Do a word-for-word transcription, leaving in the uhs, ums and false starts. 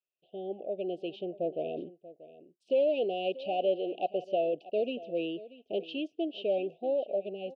Home Organization Program. Sarah and I chatted in episode thirty-three, and she's been sharing her organized